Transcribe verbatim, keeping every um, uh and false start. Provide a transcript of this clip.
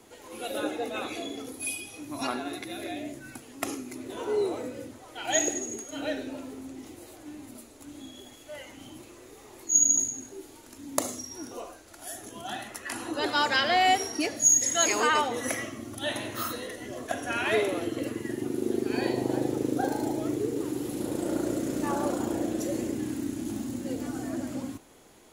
Gần vào đá lên. Khiếp. Gần vào.